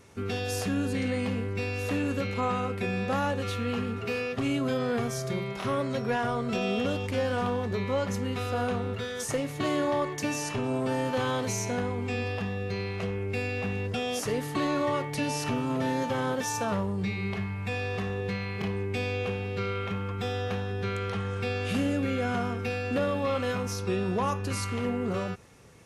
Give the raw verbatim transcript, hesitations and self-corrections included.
Susie Lee, through the park and by the tree, we will rest upon the ground and look at all the bugs we found. Safely walk to school without a sound. Safely walk to school without a sound. Here we are, no one else, we walk to school on